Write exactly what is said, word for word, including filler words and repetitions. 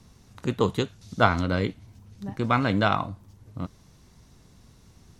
cái tổ chức đảng ở đấy, cái ban lãnh đạo